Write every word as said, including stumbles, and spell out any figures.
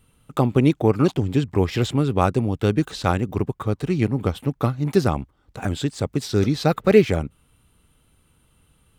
Company کوٚر نہٕ تہنٛدس بروشرس منٛز وعدٕ مطٲبق سانہِ گروپہٕ خٲطرٕ ینُک گژھنُك كانہہ انتظام تہٕ امہ سۭتۍ سپٕدۍ سٲری سخ پریشان۔